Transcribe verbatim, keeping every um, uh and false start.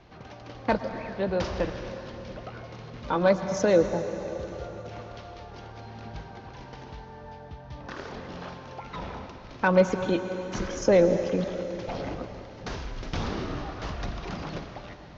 Cara, meu Deus, cara. Ah, mas sou eu, tá? Ah, mas esse aqui, esse aqui sou eu aqui.